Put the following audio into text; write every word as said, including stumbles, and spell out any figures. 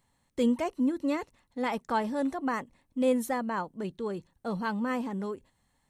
Tính cách nhút nhát, lại còi hơn các bạn nên Gia Bảo bảy tuổi ở Hoàng Mai, Hà Nội